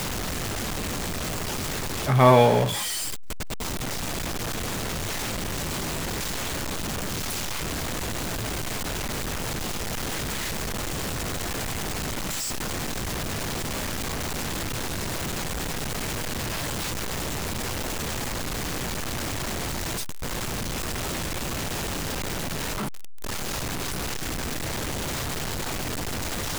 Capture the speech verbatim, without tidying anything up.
اهو.